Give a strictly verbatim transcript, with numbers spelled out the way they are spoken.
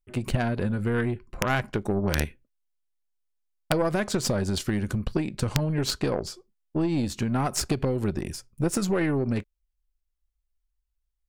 C A D in a very practical way. I will have exercises for you to complete to hone your skills. Please do not skip over these. This is where you will make